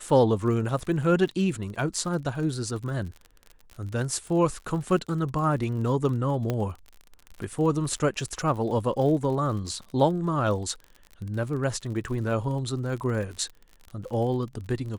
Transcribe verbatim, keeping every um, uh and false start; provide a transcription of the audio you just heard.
fall of ruin hath been heard at evening outside the houses of men, and thenceforth comfort and abiding know them no more. Before them stretcheth travel over all the lands, long miles, and never resting between their homes and their graves, and all at the bidding of